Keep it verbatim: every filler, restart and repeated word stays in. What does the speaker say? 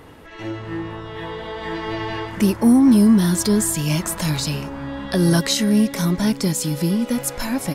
The all-new Mazda C X thirty, a luxury compact S U V that's perfect